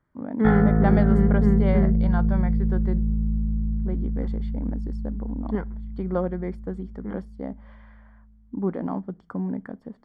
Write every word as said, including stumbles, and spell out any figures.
Mm. Tak tam je zase prostě mm. i na tom, jak si to ty lidi vyřeší mezi sebou, no. Jo. V těch dlouhodobých vztazích to prostě bude, no, po té komunikaci v